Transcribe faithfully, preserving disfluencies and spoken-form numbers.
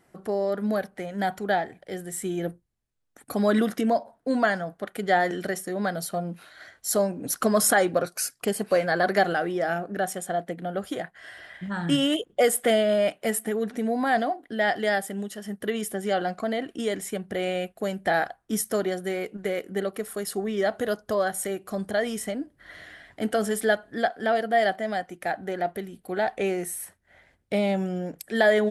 por muerte natural, es decir, como el último humano, porque ya el resto de humanos son, son como cyborgs que se pueden alargar la vida gracias a la tecnología. Ah, Y este, este último humano la- le hacen muchas entrevistas y hablan con él y él siempre cuenta historias de, de, de lo que fue su vida, pero todas se contradicen. Entonces la, la, la verdadera temática de la película es em, la de